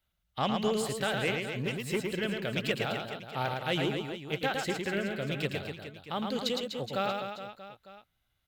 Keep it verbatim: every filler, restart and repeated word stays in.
ᱟᱢ ᱫᱚ ᱥᱮᱛᱟᱜ ᱨᱮ ᱢᱤᱫ ᱥᱤᱯᱴ ᱨᱮᱢ ᱠᱟᱹᱢᱤ ᱠᱮᱫᱟ ᱟᱨ ᱟᱭᱩᱵ ᱮᱴᱟᱜ ᱥᱤᱯᱴ ᱨᱮᱢ ᱠᱟᱹᱢᱤ ᱠᱮᱫᱟ, ᱟᱢ ᱫᱚ ᱪᱮᱫ ᱚᱠᱟ